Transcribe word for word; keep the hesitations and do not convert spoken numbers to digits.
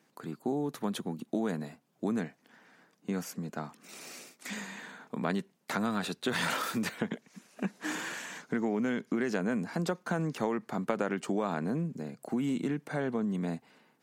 그리고 두 번째 곡이 오엔의 오늘 이었습니다. 많이 당황하셨죠, 여러분들? 그리고 오늘 의뢰자는 한적한 겨울 밤바다를 좋아하는 네, 구이일팔 번님의